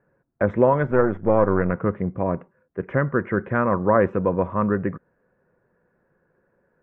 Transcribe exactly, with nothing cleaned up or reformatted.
As long as there is water in a cooking pot, the temperature cannot rise above one hundred degrees.